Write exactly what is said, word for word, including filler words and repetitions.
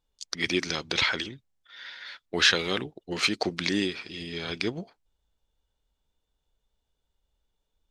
جديد لعبد الحليم وشغله وفي كوبليه يعجبه.